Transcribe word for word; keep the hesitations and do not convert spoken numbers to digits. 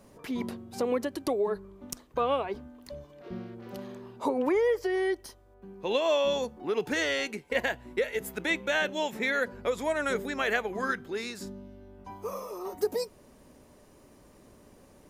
Peep, someone's at the door. Bye. Who is it? Hello, little pig. Yeah, yeah, it's the big bad wolf here. I was wondering if we might have a word, please. The big...